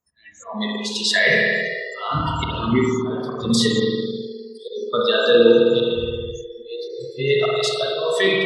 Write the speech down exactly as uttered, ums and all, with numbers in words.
and from a pesticide uh, it will be five thousand seven. ऊपर जाते हुए इसका इफेक्ट